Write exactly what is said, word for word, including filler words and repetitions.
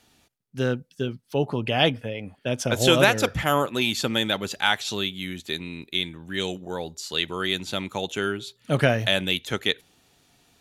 the the vocal gag thing. That's a whole so that's other... apparently something that was actually used in in real world slavery in some cultures. Okay, and they took it